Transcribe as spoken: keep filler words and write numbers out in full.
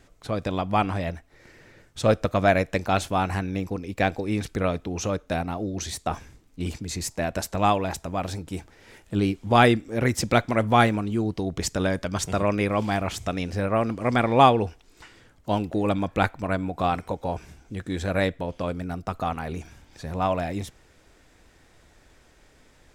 soitella vanhojen soittokavereiden kanssa, vaan hän niin kuin ikään kuin inspiroituu soittajana uusista ihmisistä ja tästä laulajasta varsinkin. Eli vai, Ritchie Blackmoren vaimon YouTubesta löytämästä mm. Ronnie Romerosta, niin se Ron, Romeron laulu on kuulemma Blackmoren mukaan koko nykyisen Rainbow-toiminnan takana, eli se laulaja